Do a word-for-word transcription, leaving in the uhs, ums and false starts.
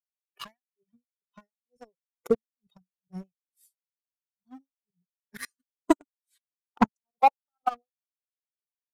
다양해서 그 봤는데 아,